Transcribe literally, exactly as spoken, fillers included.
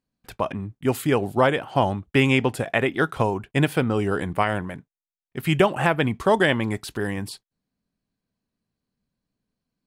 button, you'll feel right at home being able to edit your code in a familiar environment. If you don't have any programming experience,